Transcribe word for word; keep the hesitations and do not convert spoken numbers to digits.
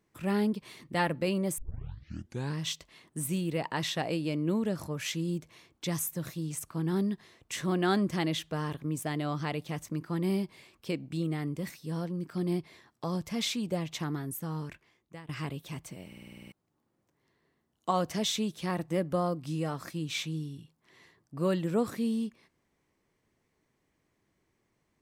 رنگ در بین دشت زیر اشعه نور خورشید جست و خیز کنان چنان تنش برق میزنه و حرکت میکنه که بیننده خیال میکنه آتشی در چمنزار در حرکته. آتشی کرده با گیاخیشی، گلرخی